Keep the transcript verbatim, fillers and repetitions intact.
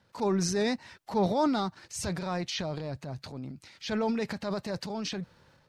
כל זה, קורונה סגרה את שערי התיאטרונים. שלום לכתב התיאטרון של